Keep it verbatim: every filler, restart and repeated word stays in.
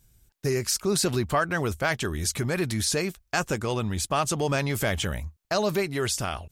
They exclusively partner with factories committed to safe, ethical, and responsible manufacturing. Elevate your style